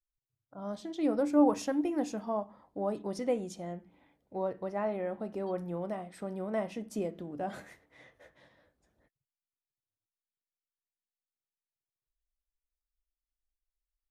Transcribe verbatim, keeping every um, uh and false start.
呃，甚至有的时候我生病的时候，我我记得以前我我家里人会给我牛奶，说牛奶是解毒的。